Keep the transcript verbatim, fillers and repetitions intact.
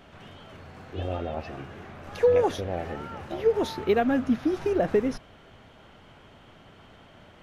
Le ha dado la vaselina. ¡Dios! La vaselina. ¡Dios! Era más difícil hacer eso.